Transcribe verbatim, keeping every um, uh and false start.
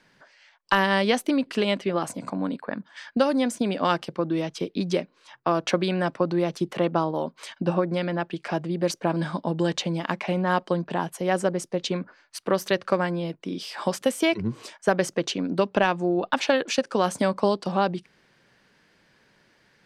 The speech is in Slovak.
A ja s tými klientmi vlastne komunikujem. Dohodnem s nimi, o aké podujatie ide, čo by im na podujatí trebalo. Dohodneme napríklad výber správneho oblečenia, aká je náplň práce. Ja zabezpečím sprostredkovanie tých hostesiek, mm-hmm. zabezpečím dopravu a všetko vlastne okolo toho, aby